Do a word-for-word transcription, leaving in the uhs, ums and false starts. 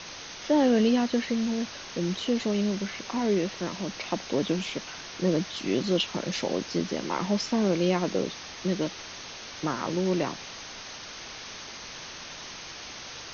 塞尔维利亚就是因为我们去的时候，因为不是二月份，然后差不多就是那个橘子成熟的季节嘛，然后塞尔维利亚的那个马路两